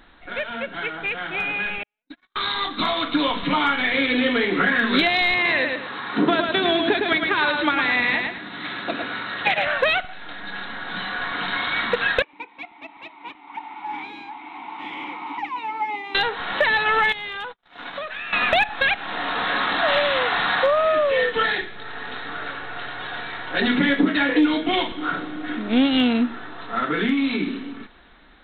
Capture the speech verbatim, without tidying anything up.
I'll go to a Florida A and M environment. Yes, Bethune-Cookman College, my ass. Tell around. And you can't put that in no book. Mm-mm. I believe.